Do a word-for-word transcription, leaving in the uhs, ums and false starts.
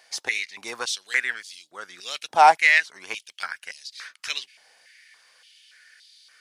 page and give us a rating review, whether you love the podcast or you hate the podcast. Tell us